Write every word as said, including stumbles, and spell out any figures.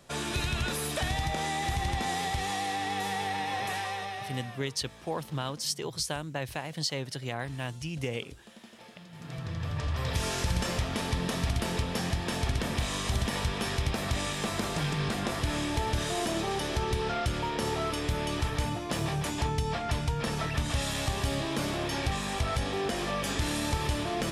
In het Britse Portsmouth stilgestaan bij vijfenzeventig jaar na D-Day.